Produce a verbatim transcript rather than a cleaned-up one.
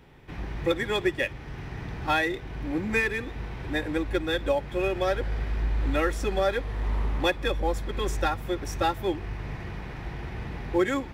പ്രതിരോധിക്കാൻ ആയി മുൻനിരയിൽ നിൽക്കുന്ന ഡോക്ടർമാരും നഴ്സുമാരും മറ്റ് ഹോസ്പിറ്റൽ സ്റ്റാഫ് സ്റ്റാഫും ഒരു